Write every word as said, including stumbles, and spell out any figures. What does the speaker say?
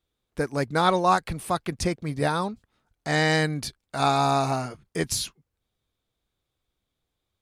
that like not a lot can fucking take me down. And uh, it's